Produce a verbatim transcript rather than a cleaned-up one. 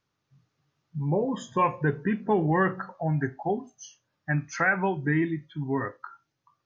Most of the people work on the coast and travel daily to work.